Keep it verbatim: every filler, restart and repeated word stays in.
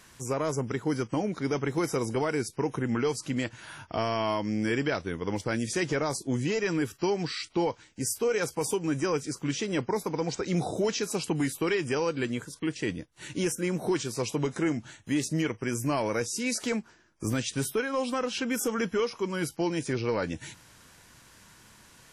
за разом приходят на ум, когда приходится разговаривать с прокремлевскими э, ребятами, потому что они всякий раз уверены в том, что история способна делать исключения просто потому, что им хочется, чтобы история делала для них исключение. И если им хочется, чтобы Крым весь мир признал российским, значит, история должна расшибиться в лепешку, но исполнить их желание.